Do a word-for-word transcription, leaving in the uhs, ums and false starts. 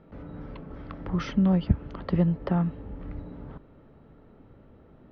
пушной от винта.